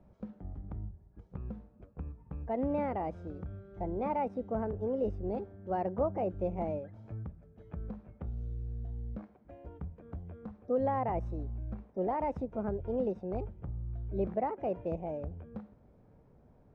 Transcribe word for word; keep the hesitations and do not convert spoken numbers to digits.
कन्या राशि। कन्या राशि को हम इंग्लिश में वर्गो कहते हैं। तुला राशि। तुला राशि को हम इंग्लिश में लिब्रा कहते हैं।